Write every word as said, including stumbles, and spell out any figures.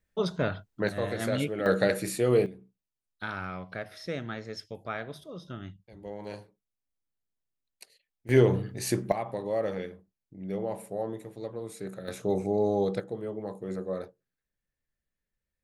Oscar, Mas qual que é, é você acha meio que. melhor, K F C ou ele? Ah, o K F C, mas esse Popeye é gostoso também. É bom, né? Viu? Esse papo agora, velho, me deu uma fome que eu vou falar pra você, cara. Acho que eu vou até comer alguma coisa agora.